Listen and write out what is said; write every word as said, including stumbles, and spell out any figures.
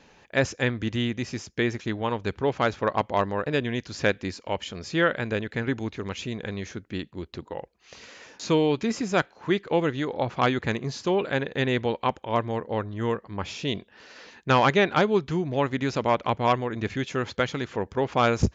S M B D. This is basically one of the profiles for AppArmor, and then you need to set these options here, and then you can reboot your machine and you should be good to go. So this is a quick overview of how you can install and enable AppArmor on your machine. Now, again, I will do more videos about AppArmor in the future, especially for profiles.